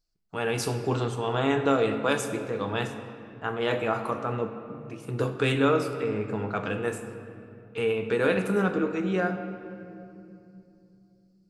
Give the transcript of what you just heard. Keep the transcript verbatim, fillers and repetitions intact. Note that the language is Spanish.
Bueno, hice un curso en su momento y después, viste, como es, a medida que vas cortando distintos pelos, eh, como que aprendes. Eh, pero él estando en la peluquería,